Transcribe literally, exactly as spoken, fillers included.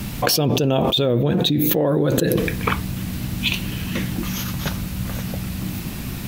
something up, so I went too far with it.